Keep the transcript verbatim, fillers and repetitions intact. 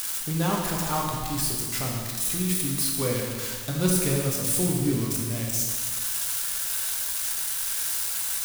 We now cut out a piece of the trunk three feet square, and this gave us a full view of the nest.